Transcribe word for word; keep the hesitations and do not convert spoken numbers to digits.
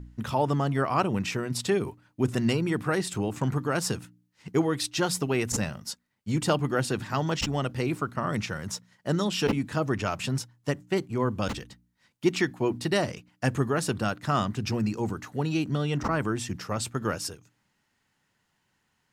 And call them on your auto insurance too with the Name Your Price tool from Progressive. It works just the way it sounds. You tell Progressive how much you want to pay for car insurance, and they'll show you coverage options that fit your budget. Get your quote today at Progressive dot com to join the over twenty-eight million drivers who trust Progressive.